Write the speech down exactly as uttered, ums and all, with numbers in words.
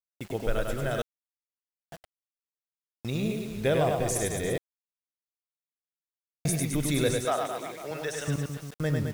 Cooperațiunea de la P S D, instituțiile statului, unde sunt oameni